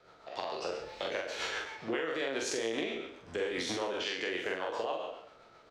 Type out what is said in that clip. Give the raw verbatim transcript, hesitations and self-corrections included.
Pardon it. Okay. We're of the understanding that is not a G D F N L club.